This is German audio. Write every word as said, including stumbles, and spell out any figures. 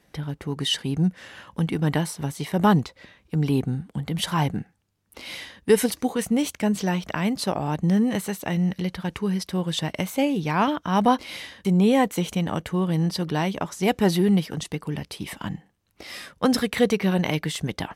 Literatur geschrieben und über das, was sie verband, im Leben und im Schreiben. Würfels Buch ist nicht ganz leicht einzuordnen. Es ist ein literaturhistorischer Essay, ja, aber sie nähert sich den Autorinnen zugleich auch sehr persönlich und spekulativ an. Unsere Kritikerin Elke Schmitter.